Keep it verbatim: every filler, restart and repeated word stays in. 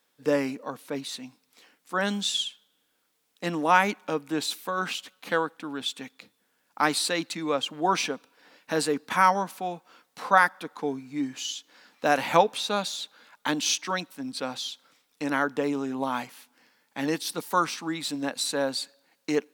they are facing. Friends, in light of this first characteristic, I say to us, worship has a powerful, practical use that helps us and strengthens us in our daily life. And it's the first reason that says it